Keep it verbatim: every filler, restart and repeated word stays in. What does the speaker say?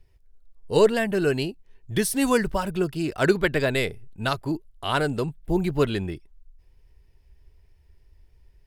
ఒర్లాండోలోని Disney World పార్కులోకి అడుగుపెట్టగానే నాకు ఆనందం పొంగిపొర్లింది.